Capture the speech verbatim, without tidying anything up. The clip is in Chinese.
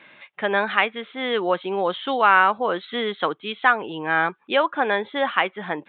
可能孩子是我行我素啊，或者是手机上瘾啊，也有可能是孩子很